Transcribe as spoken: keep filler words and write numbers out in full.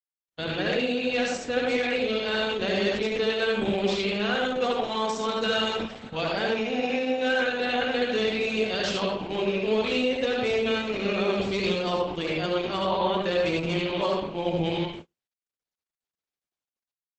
فمن يستمع الآن يجد له شهابا رصدا وأنا لا ندري أشر أريد بمن في الأرض أم أراد بهم ربهم